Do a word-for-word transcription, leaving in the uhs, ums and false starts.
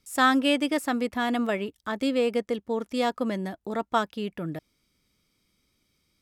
സാങ്കേതിക സംവിധാനം വഴി അതിവേഗത്തിൽ പൂർത്തിയാക്കുമെന്ന് ഉറപ്പാക്കിയിട്ടുണ്ട്